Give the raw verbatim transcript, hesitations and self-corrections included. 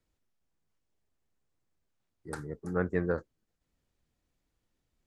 Dios mío, no entiendo.